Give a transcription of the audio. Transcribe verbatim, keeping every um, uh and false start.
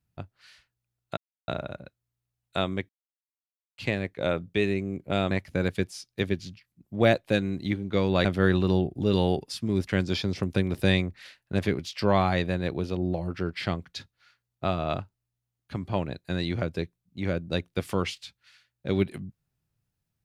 uh, uh, a mechanic, uh, bidding uh, mechanic that if it's if it's wet, then you can go like have very little little smooth transitions from thing to thing, and if it was dry, then it was a larger chunked uh, component, and then you had to you had like the first it would